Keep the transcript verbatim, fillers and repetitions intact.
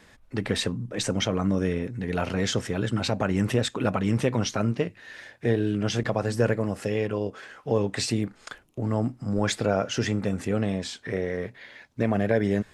de que se, estamos hablando de, de que las redes sociales, unas apariencias, la apariencia constante, el no ser capaces de reconocer o, o que si uno muestra sus intenciones eh, de manera evidente,